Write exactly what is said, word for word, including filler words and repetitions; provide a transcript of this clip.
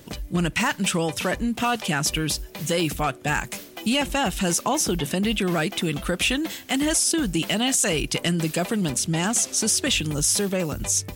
When a patent troll threatened podcasters, they fought back. E F F has also defended your right to encryption and has sued the N S A to end the government's mass, suspicionless surveillance.